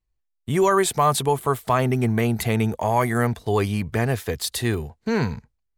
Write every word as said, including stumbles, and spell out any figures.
You are responsible for finding and maintaining all your employee benefits, too. Hmm.